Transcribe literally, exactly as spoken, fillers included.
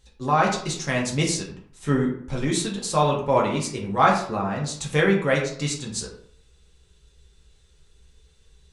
Light is transmitted through pellucid solid bodies in right lines to very great distances.